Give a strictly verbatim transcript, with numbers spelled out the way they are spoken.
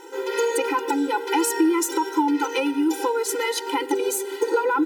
即刻登入 sbs.com.au forward slash Cantonese 瀏覽